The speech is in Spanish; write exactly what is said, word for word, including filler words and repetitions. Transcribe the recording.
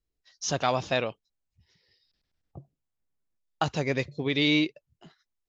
sacaba cero. Hasta que descubrí